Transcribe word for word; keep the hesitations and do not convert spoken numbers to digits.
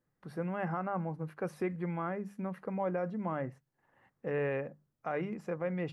Pra você não errar na mão, senão fica seco demais, senão fica molhado demais. É, aí você vai mexer.